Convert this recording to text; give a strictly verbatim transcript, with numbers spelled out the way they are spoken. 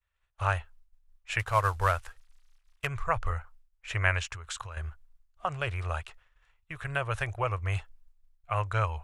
I... She caught her breath. Improper, she managed to exclaim. Unladylike. You can never think well of me. I'll go.